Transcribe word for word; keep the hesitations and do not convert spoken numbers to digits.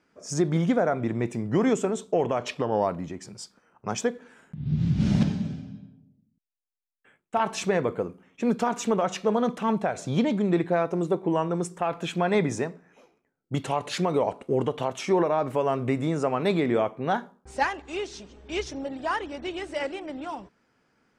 Size bilgi veren bir metin görüyorsanız orada açıklama var diyeceksiniz. Anlaştık? Tartışmaya bakalım. Şimdi tartışmada açıklamanın tam tersi. Yine gündelik hayatımızda kullandığımız tartışma ne bizim? Bir tartışma gör. Orada tartışıyorlar abi falan dediğin zaman ne geliyor aklına? Sen üç milyar yedi yüz elli milyon.